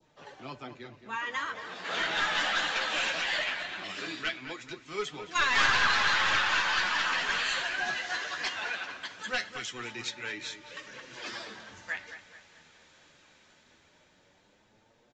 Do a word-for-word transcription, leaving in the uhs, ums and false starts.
No, thank you. Why not? Oh, I didn't reckon much at first one. Why? Breakfast were a disgrace.